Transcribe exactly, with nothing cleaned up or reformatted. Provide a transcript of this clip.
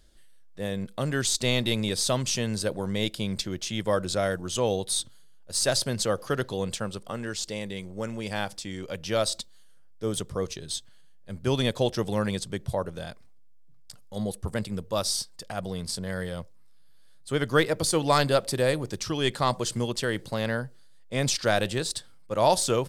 then understanding the assumptions that we're making to achieve our desired results, assessments are critical in terms of understanding when we have to adjust those approaches. And building a culture of learning is a big part of that, almost preventing the bus to Abilene scenario. So we have a great episode lined up today with a truly accomplished military planner and strategist, but also